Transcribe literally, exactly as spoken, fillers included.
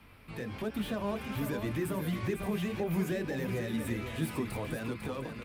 Poitou-Charentes, vous avez des envies, des projets, on vous aide à les réaliser. Jusqu'au trente et un octobre,